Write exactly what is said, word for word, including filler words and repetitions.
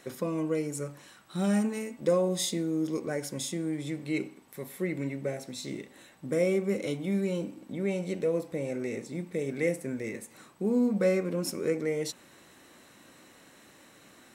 the fundraiser. Honey, those shoes look like some shoes you get for free when you buy some shit. Baby, and you ain't you ain't get those paying less. You pay less than less. Ooh, baby, them some ugly ass